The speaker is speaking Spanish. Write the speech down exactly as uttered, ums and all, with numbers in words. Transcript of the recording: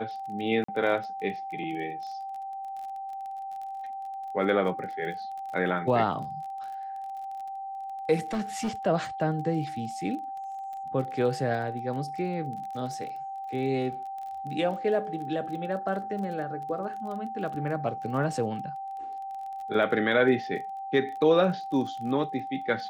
mientras escribes? ¿Cuál de las dos prefieres? Adelante. Wow. Esta sí está bastante difícil porque, o sea, digamos que, no sé, que digamos que la, prim- la primera parte, ¿me la recuerdas nuevamente? La primera parte, no la segunda. La primera dice que todas tus notificaciones